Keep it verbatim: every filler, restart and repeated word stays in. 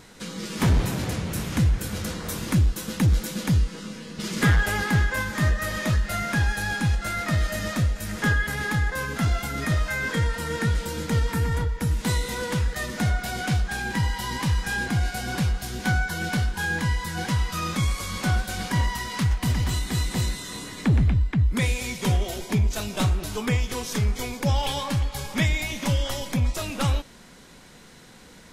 没有心中光。